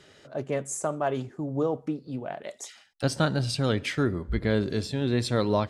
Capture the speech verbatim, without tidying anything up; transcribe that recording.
against somebody who will beat you at it. That's not necessarily true, because as soon as they start locking